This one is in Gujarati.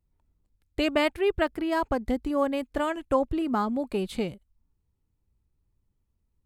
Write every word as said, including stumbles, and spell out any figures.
તે બૅટરી પ્રક્રિયા પદ્ધતિઓને ત્રણ ટોપલીમાં મૂકે છે.